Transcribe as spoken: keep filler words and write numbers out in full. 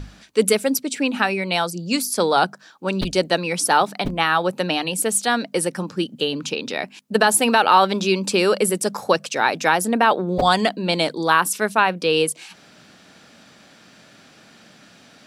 The difference between how your nails used to look when you did them yourself and now with the Mani system is a complete game changer. The best thing about Olive and June too is it's a quick dry. Dries in about one minute, lasts for five days.